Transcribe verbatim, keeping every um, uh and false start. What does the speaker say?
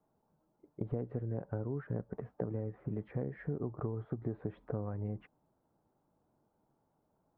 Ядерное оружие представляет величайшую угрозу для существования человечества.